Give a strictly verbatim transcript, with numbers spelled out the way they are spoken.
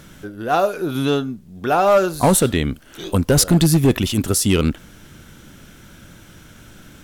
Außerdem, und das könnte Sie wirklich interessieren,